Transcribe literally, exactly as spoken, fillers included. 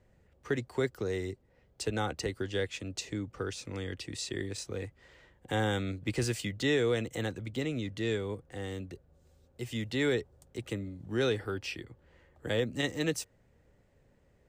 pretty quickly to not take rejection too personally or too seriously. Um, because if you do, and, and at the beginning you do, and if you do it, it can really hurt you, right? And, and it's